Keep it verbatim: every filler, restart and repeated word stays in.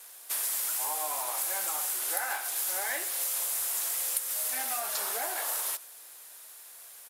Oh, how nice is that, eh? How nice is that?